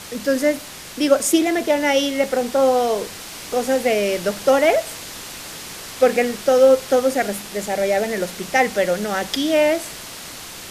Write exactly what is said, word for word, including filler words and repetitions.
Entonces, digo, sí le metieron ahí de pronto cosas de doctores, porque todo, todo se desarrollaba en el hospital, pero no, aquí es